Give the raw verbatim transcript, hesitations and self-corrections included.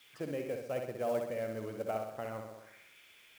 to make a psychedelic band that was about kind of